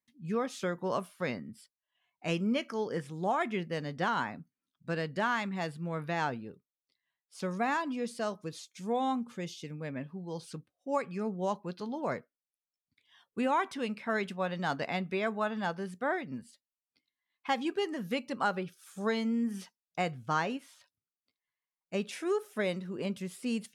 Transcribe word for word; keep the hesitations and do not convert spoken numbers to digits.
your circle of friends. A nickel is larger than a dime, but a dime has more value. Surround yourself with strong Christian women who will support your walk with the Lord. We are to encourage one another and bear one another's burdens. Have you been the victim of a friend's advice? A true friend who intercedes